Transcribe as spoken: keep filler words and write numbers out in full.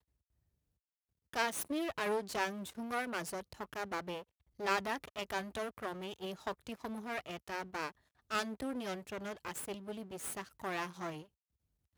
কাশ্মীৰ আৰু জাংঝুঙৰ মাজত থকা বাবে লাডাখ একান্তৰক্ৰমে এই শক্তিসমূহৰ এটা বা আনটোৰ নিয়ন্ত্ৰণত আছিল বুলি বিশ্বাস কৰা হয়।